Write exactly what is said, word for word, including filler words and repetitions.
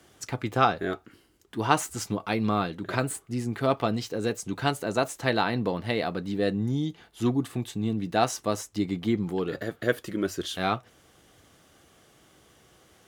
Das Kapital. Ja. Du hast es nur einmal. Du ja. kannst diesen Körper nicht ersetzen. Du kannst Ersatzteile einbauen, hey, aber die werden nie so gut funktionieren wie das, was dir gegeben wurde. Heftige Message. Ja.